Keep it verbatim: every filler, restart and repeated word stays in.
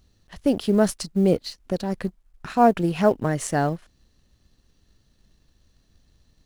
I think you must admit that I could hardly help myself.